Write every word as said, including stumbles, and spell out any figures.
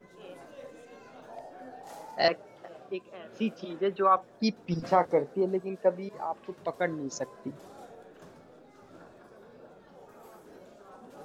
एक एक ऐसी चीज है जो आपकी पीछा करती है लेकिन कभी आपको पकड़ नहीं सकती।